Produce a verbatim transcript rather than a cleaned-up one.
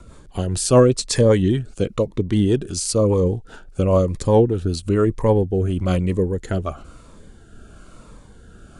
I am sorry to tell you that Doctor Beard is so ill that I am told it is very probable he may never recover.